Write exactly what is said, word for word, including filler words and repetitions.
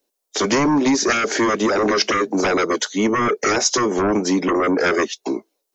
Zudem ließ er für die Angestellten seiner Betriebe erste Wohnsiedlungen errichten.